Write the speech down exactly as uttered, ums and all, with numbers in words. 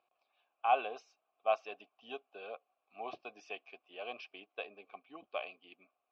Alles, was er diktierte, musste die Sekretärin später in den Computer eingeben.